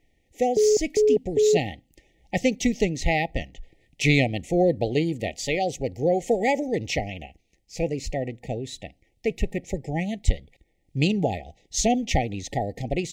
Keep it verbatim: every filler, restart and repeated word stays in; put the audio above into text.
fell sixty percent. I think two things happened. G M and Ford believed that sales would grow forever in China, so they started coasting. They took it for granted. Meanwhile, some Chinese car companies